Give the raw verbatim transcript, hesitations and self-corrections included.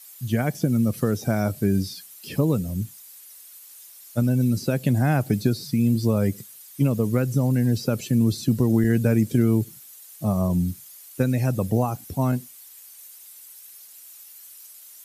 Jackson in the first half is killing them. And then in the second half, it just seems like, you know, the red zone interception was super weird that he threw. Um, then they had the block punt.